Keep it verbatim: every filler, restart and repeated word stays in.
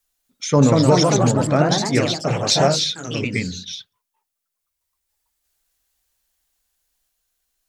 Són els dos arcs montans i els herbassars alpins.